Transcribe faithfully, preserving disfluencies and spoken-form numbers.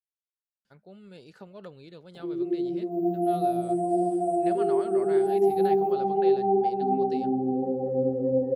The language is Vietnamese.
Bạn cũng mỹ không có đồng ý được với nhau về vấn đề gì hết. Đâm ra là nếu mà nói rõ ràng ấy thì cái này không phải là vấn đề là mẹ nó không có tiền.